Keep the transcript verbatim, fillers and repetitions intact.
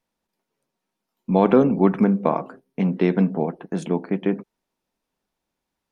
Modern Woodmen Park in Devonport is located